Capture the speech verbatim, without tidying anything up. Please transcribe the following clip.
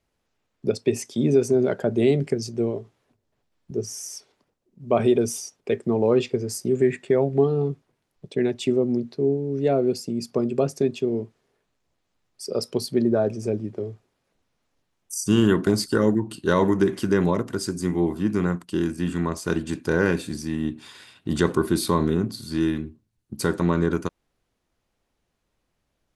das pesquisas, né, acadêmicas e do, das barreiras tecnológicas, assim, eu vejo que é uma alternativa muito viável, assim, expande bastante o, as possibilidades ali do... Sim, eu penso que é algo que, é algo de- que demora para ser desenvolvido, né? Porque exige uma série de testes e, e de aperfeiçoamentos e, de certa maneira,